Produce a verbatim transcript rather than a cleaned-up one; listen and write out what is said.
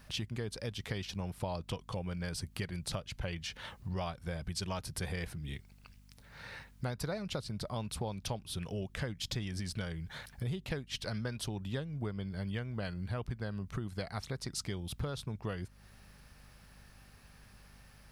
you can go to education on fire dot com and there's a get in touch page right there. Be delighted to hear from you. Now, today I'm chatting to Antoine Thompson, or Coach T as he's known, and he coached and mentored young women and young men, helping them improve their athletic skills, personal growth,